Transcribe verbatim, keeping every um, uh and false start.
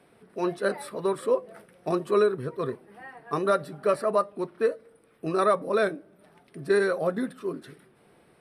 পঞ্চায়েত সদস্য অঞ্চলের ভেতরে আমরা জিজ্ঞাসাবাদ করতে ওনারা বলেন যে অডিট চলছে।